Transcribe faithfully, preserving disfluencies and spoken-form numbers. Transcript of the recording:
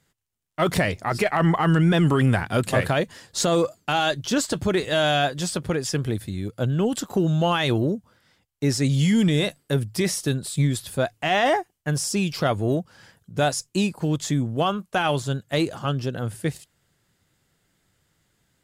Okay, I get. I'm. I'm remembering that. Okay. Okay. So, uh, just to put it, uh, just to put it simply for you, a nautical mile is a unit of distance used for air and sea travel that's equal to one thousand eight hundred and fifty.